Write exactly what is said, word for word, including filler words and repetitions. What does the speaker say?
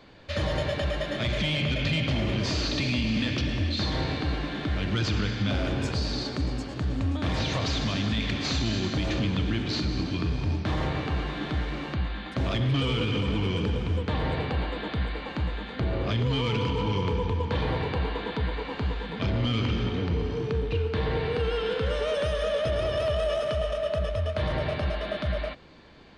I feed the people with stinging nettles. I resurrect madness. I thrust my naked sword between the ribs of the world. I murder the world. I murder the world. I murder the world.